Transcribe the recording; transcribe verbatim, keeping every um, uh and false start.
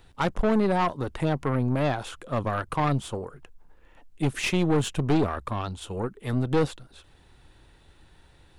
I pointed out the tampering mask of our consort, if she was to be our consort, in the distance.